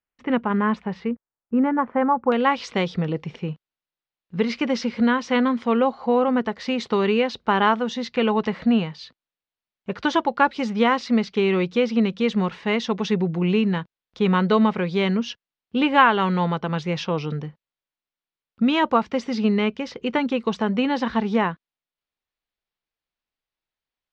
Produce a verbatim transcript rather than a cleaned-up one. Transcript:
στην Επανάσταση είναι ένα θέμα που ελάχιστα έχει μελετηθεί. Βρίσκεται συχνά σε έναν θολό χώρο μεταξύ ιστορίας, παράδοσης και λογοτεχνίας. Εκτός από κάποιες διάσημες και ηρωικές γυναικείες μορφές όπως η Μπουμπουλίνα και η Μαντώ Μαυρογένους, λίγα άλλα ονόματα μας διασώζονται. Μία από αυτές τις γυναίκες ήταν και η Κωνσταντίνα Ζαχαριά.